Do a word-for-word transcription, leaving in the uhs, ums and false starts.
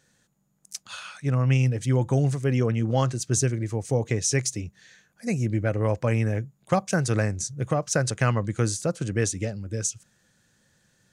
you know what I mean? If you were going for video and you wanted specifically for four K sixty, I think you'd be better off buying a crop sensor lens, a crop sensor camera, because that's what you're basically getting with this.